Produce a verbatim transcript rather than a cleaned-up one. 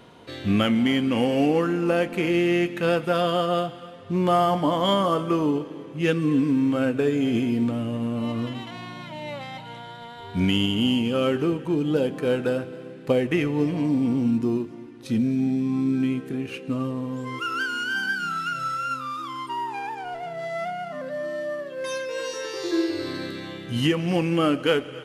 నమ్మినోళ్ళకే కదా నామాలు ఎన్నడైనా నీ అడుగుల కడ పడి ఉందు చిన్ని కృష్ణ. యమున గట్